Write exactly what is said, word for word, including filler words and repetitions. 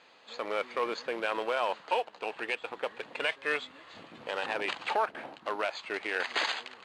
So I'm going to throw this thing down the well. Oh, don't forget to hook up the connectors. And I have a torque arrestor here.